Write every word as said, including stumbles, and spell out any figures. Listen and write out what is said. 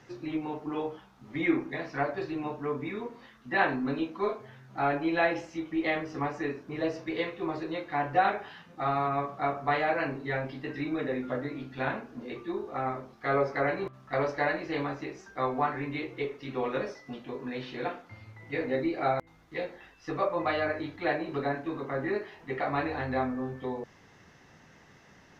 lima puluh view, ya, seratus lima puluh view, dan mengikut uh, nilai C P M semasa. Nilai C P M tu maksudnya kadar uh, uh, bayaran yang kita terima daripada iklan, iaitu uh, kalau sekarang ni kalau sekarang ni saya masih uh, one ringgit eighty dollars untuk Malaysia lah. Ya, jadi uh, ya, sebab pembayaran iklan ni bergantung kepada dekat mana anda menonton.